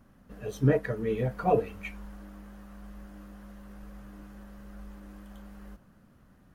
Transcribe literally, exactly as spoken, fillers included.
Asmekariya College.